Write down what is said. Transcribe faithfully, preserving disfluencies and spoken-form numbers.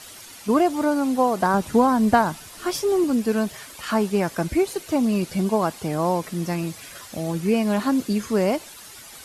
노래 부르는 거 나 좋아한다 하시는 분들은 다 이게 약간 필수템이 된 것 같아요. 굉장히 어, 유행을 한 이후에